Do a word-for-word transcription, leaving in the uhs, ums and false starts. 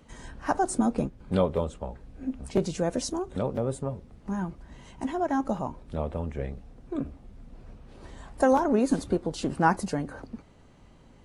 How about smoking? No, don't smoke. Did, did you ever smoke? No, never smoked. Wow. And how about alcohol? No, don't drink. Hmm. There are a lot of reasons people choose not to drink.